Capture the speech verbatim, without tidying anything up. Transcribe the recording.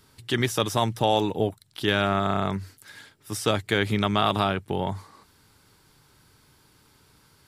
Mycket missade samtal och eh, försöker hinna med här på